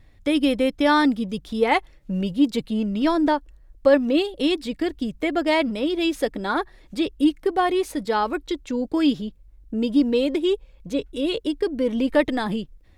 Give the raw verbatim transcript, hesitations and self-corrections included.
बधदे गेदे ध्यान गी दिक्खियै मिगी जकीन निं औंदा, पर में एह् जिकर कीते बगैर नेईं रेही सकनां जे इक बारी सजावट च चूक होई ही। मिगी मेद ही जे एह् इक बिरली घटना ही।